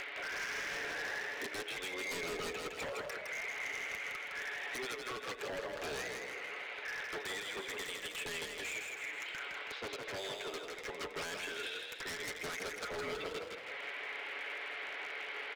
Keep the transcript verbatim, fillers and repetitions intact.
Eventually we made it into the park. It was a perfect autumn day. The leaves were beginning to change. Some had fallen to the, from the branches, creating a blanket cover of it.